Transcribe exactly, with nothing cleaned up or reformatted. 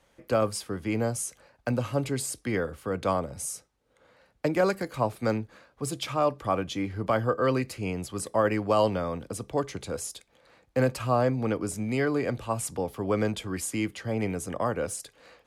doves for Venus, and the hunter's spear for Adonis. Angelika Kauffmann was a child prodigy who by her early teens was already well known as a portraitist. In a time when it was nearly impossible for women to receive training as an artist,